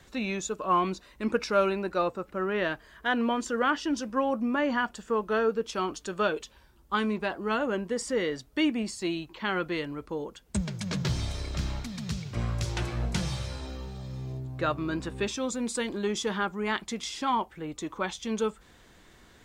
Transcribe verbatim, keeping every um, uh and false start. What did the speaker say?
the use of arms in patrolling the Gulf of Paria, and Montserratians abroad may have to forego the chance to vote. I'm Yvette Rowe, and this is B B C Caribbean Report. Government officials in Saint Lucia have reacted sharply to questions of